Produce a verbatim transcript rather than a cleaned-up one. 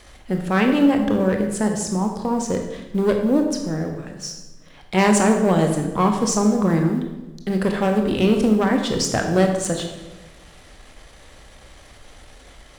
and finding that door inside a small closet, knew at once where I was, as I was an office on the ground, and it could hardly be anything righteous that led to such